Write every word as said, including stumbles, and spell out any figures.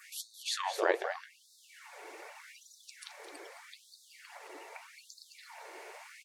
yourself right now.